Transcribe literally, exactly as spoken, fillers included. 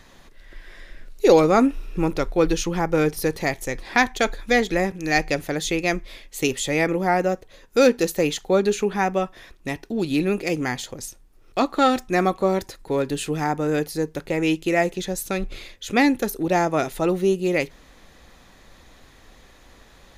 Jól van, mondta a koldos ruhába öltözött herceg. Hát csak, vesd le, lelkem feleségem, szép selyemruhádat, öltözte is koldos ruhába, mert úgy illünk egymáshoz. Akart, nem akart, koldos ruhába öltözött a kevély király kisasszony, s ment az urával a falu végére egy